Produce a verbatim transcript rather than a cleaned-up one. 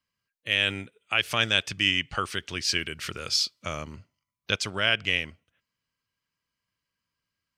And I find that to be perfectly suited for this. Um, that's a rad game.